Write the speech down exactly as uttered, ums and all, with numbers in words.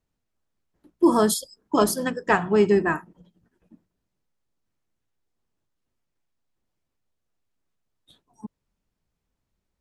不合适，或者是那个岗位，对吧？